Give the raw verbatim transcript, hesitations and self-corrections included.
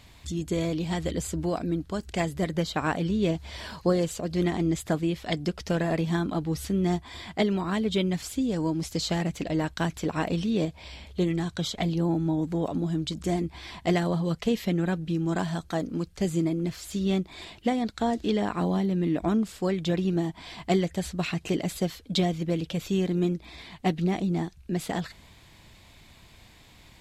جديدة لهذا الأسبوع من بودكاست دردشة عائلية، ويسعدنا أن نستضيف الدكتورة ريهام أبو سنة المعالجة النفسية ومستشارة العلاقات العائلية، لنناقش اليوم موضوع مهم جدا، ألا وهو كيف نربي مراهقا متزنا نفسيا لا ينقاد إلى عوالم العنف والجريمة التي أصبحت للأسف جاذبة لكثير من أبنائنا. مساء الخير.